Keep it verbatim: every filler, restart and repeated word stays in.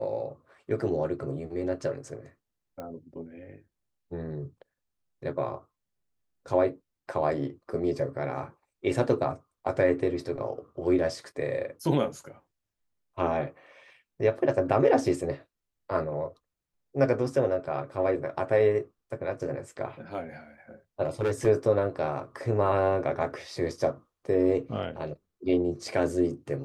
良くも悪くも有名になっちゃうんですよね。なるほどね。うん。やっぱ、かわい、かわいく見えちゃうから、餌とか与えてる人が多いらしくて、そうなんですか。はい。やっぱりなんかダメらしいですね。あの、なんかどうしてもなんか可愛いの与えたくなっちゃうじゃないですか。はいはいはい。ただそれするとなんかクマが学習しちゃって、はい、あの人間に近づいても